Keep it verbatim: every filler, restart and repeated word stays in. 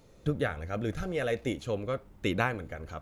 ทุกอย่างนะครับหรือถ้ามีอะไรติชมก็ติได้เหมือนกันครับ